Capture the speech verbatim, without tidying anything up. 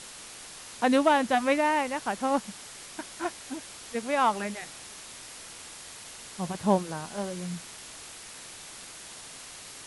อนุบาลจำไม่ได้นะขอโทษนึกไม่ออกเลยเนี่ยอ๋อประถมเหรอเออยัง